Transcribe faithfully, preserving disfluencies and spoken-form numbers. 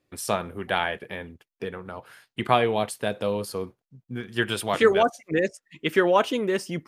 son who died, and they don't know. You probably watched that though, so you're just watching. If you're this. watching this, if you're watching this, you